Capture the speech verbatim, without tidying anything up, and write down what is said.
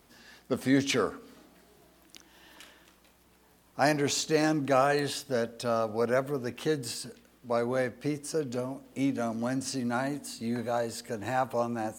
The future. I understand, guys, that uh, whatever the kids, by way of pizza, don't eat on Wednesday nights, you guys can have on that